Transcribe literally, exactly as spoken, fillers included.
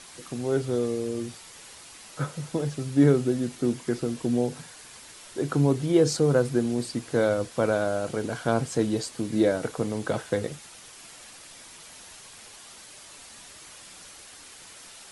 como esos, como esos videos de YouTube que son como, eh, como diez horas de música para relajarse y estudiar con un café.